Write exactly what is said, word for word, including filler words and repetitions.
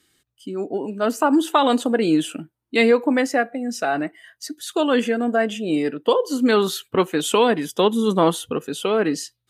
que o, o, nós estávamos falando sobre isso. E aí eu comecei a pensar, né? Se psicologia não dá dinheiro, todos os meus professores, todos os nossos professores,